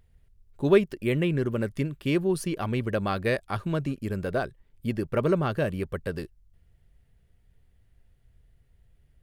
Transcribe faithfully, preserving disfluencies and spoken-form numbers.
Kuwait எண்ணெய் நிறுவனத்தின் KOC அமைவிடமாக Ahmadi இருந்ததால் இது பிரபலமாக அறியப்பட்டது.